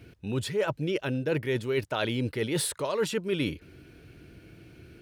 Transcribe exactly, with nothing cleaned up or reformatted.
مجھے اپنی under graduate تعلیم کے لیے اسکالرشپ ملی۔